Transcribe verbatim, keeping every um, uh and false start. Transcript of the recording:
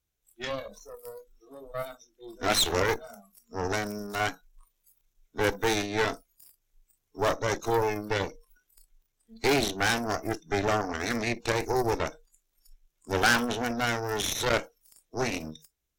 Yeah, so the, the little lines would be... That's right. Well, then uh, there'd be uh, what they call the ease man, what used to belong to him. He'd take over the, the lambs when they was uh, weaned.